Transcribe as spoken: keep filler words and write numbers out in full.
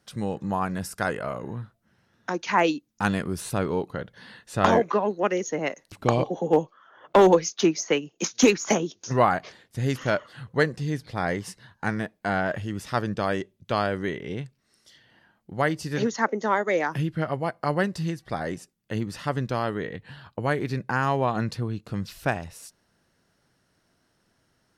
more minor skater. Okay. And it was so awkward. So oh God, what is it? Got... Oh, oh, it's juicy. It's juicy. Right. So he's put went to his place and uh, he was having di- diarrhea. Waited. An... He was having diarrhea. He put. I, w- I went to his place. He was having diarrhea. I waited an hour until he confessed.